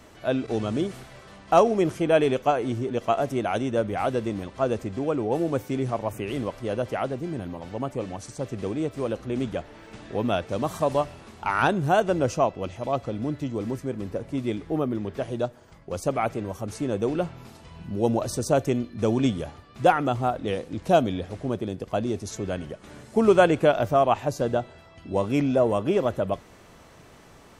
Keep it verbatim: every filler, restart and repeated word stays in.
الأممي أو من خلال لقائه لقاءاته العديدة بعدد من قادة الدول وممثليها الرفيعين وقيادات عدد من المنظمات والمؤسسات الدولية والإقليمية. وما تمخض عن هذا النشاط والحراك المنتج والمثمر من تأكيد الأمم المتحدة وسبعة وخمسين دولة ومؤسسات دولية دعمها الكامل لحكومة الانتقالية السودانية. كل ذلك أثار حسد وغل وغيرة بقى